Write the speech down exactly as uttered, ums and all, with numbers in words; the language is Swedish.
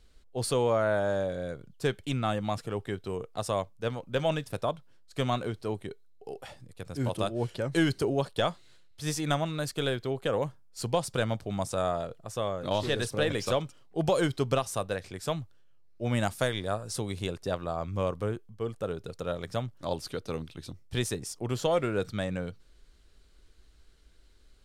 Och så eh, typ innan man skulle åka ut och alltså den var, den var nytvättad. Skulle man ut och åka oh, jag kan inte ens ut prata. Och åka. Ut och åka. Precis innan man skulle ut och åka då, så bara sprayar man på massa alltså ja, kedjespray liksom och bara ut och brassa direkt liksom. Och mina fälgar såg ju helt jävla mörbultar ut efter det liksom. Allt skvätter runt liksom. Precis. Och då sa du det till mig nu.